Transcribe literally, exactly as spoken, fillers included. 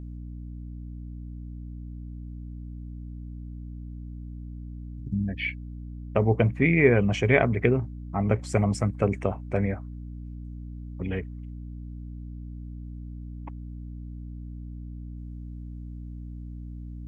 ماشي. طب وكان في مشاريع قبل كده عندك في سنة مثلا تالتة تانية ولا ايه؟